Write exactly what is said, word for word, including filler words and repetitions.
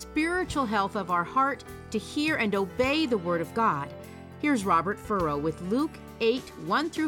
spiritual health of our heart to hear and obey the Word of God. Here's Robert Furrow with Luke eight, one through